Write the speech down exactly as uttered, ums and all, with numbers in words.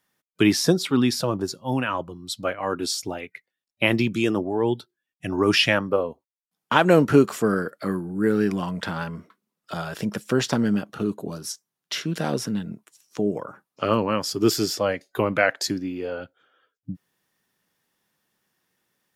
but he's since released some of his own albums by artists like Andy B. in the World and Rochambeau. I've known Pook for a really long time. Uh, I think the first time I met Pook was two thousand four. Oh, wow. So this is like going back to the... Uh,